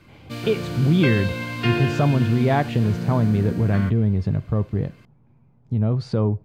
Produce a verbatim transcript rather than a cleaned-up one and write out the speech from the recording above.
It's weird because someone's reaction is telling me that what I'm doing is inappropriate. You know, so